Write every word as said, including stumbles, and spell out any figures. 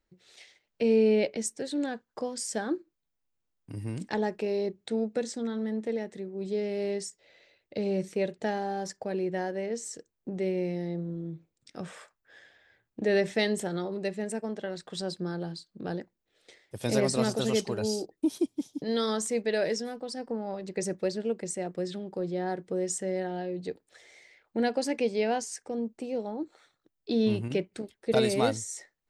Eh, esto es una cosa Ujú. a la que tú personalmente le atribuyes eh, ciertas cualidades de, mm, uf, de defensa, ¿no? Defensa contra las cosas malas, ¿vale? Defensa Es contra las una artes cosa que oscuras. tú... No, sí, pero es una cosa como, yo que sé, puede ser lo que sea, puede ser un collar, puede ser ah, yo- una cosa que llevas contigo y Ujú. que tú Talismán. crees.